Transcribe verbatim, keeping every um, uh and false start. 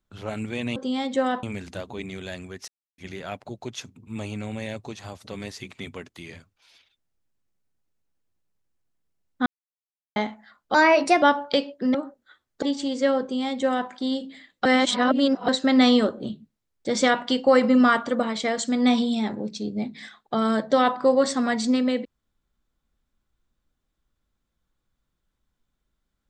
Runway नहीं होती हैं जो आप। नहीं मिलता कोई न्यू लैंग्वेज के लिए, आपको कुछ महीनों में या कुछ हफ्तों में सीखनी पड़ती है। हाँ, है। और जब आप एक तो चीजें होती हैं जो आपकी भी उसमें नहीं होती, जैसे आपकी कोई भी मातृभाषा है उसमें नहीं है वो चीजें, अ, तो आपको वो समझने में भी